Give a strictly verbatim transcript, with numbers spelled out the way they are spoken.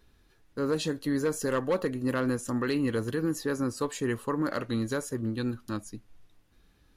Задача активизации работы Генеральной Ассамблеи неразрывно связана с общей реформой Организации Объединенных Наций.